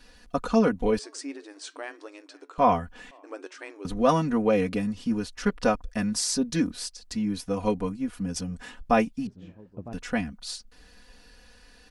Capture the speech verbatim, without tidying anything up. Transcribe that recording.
A colored boy succeeded in scrambling into the car, and when the train was well underway again, he was tripped up and seduced, to use the hobo euphemism, by each of the tramps.